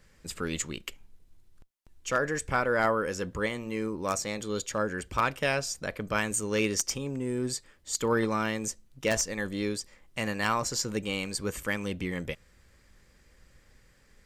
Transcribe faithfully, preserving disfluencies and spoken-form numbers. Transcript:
It's for each week. Chargers Powder Hour is a brand new Los Angeles Chargers podcast that combines the latest team news, storylines, guest interviews, and analysis of the games with friendly beer and banter.